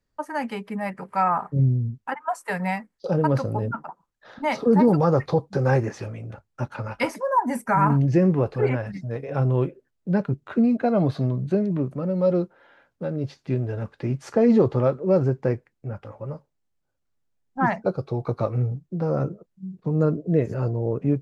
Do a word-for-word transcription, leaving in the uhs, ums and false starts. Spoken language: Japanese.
わせなきゃいけないとか、うん。ありましたよね。ありあと、こう、ましたね。なんか、ね、それでもまだ台風取ってないですよ、みんな。なかなえ、か。そうなんですか？うん、全部は取れないですね。あの、なんか国からもその全部丸々何日っていうんじゃなくて、いつか以上取らは絶対なったのかな。5はい。日かとおかか。うん。だから、そんなね、あの、ゆ